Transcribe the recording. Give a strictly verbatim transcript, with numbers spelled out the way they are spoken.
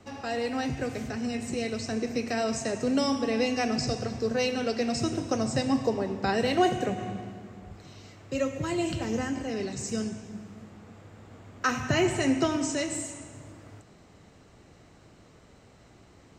Padre nuestro que estás en el cielo, santificado sea tu nombre, venga a nosotros tu reino, lo que nosotros conocemos como el Padre nuestro. Pero ¿cuál es la gran revelación? Hasta ese entonces,